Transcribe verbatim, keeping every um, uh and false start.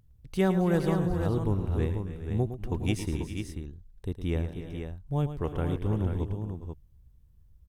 এতিয়া মোৰ এজন ভাল বন্ধুৱে মোক ঠগিছিল, তেতিয়া মই প্ৰতাৰিত অনুভৱ